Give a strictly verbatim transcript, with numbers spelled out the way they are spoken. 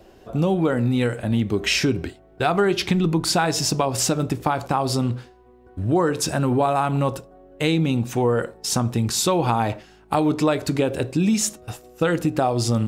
nowhere near an ebook should be. The average Kindle book size is about seventy-five thousand words, and while I'm not aiming for something so high, I would like to get at least thirty thousand